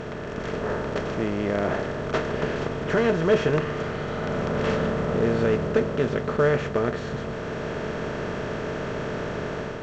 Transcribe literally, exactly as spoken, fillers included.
The uh, transmission is, I think, is a crash box.